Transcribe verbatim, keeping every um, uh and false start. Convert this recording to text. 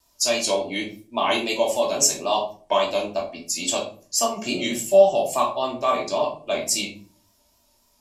製造與買美國貨等承諾。拜登特別指出，芯片與科學法案帶嚟咗勵志。